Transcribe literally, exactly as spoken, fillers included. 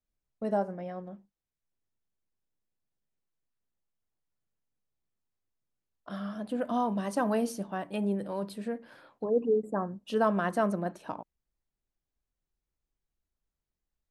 味道怎么样呢？啊，就是哦，麻酱我也喜欢。哎，你我其实我一直想知道麻酱怎么调。